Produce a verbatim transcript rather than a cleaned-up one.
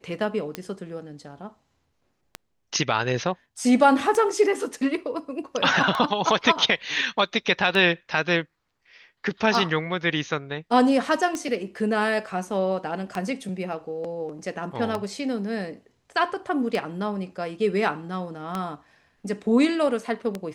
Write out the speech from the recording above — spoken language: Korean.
대답이 어디서 들려왔는지 알아? 집 안에서? 집안 화장실에서 들려오는 거야. 어떻게, 어떻게 다들, 다들 급하신 아, 용무들이 있었네. 아니, 화장실에 이- 그날 가서 나는 간식 준비하고 이제 어, 남편하고 신우는 따뜻한 물이 안 나오니까 이게 왜 안 나오나 이제 보일러를 살펴보고